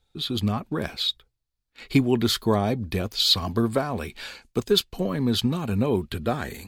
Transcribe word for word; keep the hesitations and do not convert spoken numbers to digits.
This is not rest. He will describe death's somber valley, but this poem is not an ode to dying.